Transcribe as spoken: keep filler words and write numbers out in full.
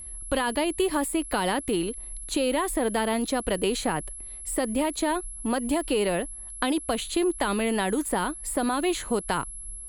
प्रागैतिहासिक काळातील चेरा सरदारांच्या प्रदेशात सध्याच्या मध्य केरळ आणि पश्चिम तामिळनाडूचा समावेश होता.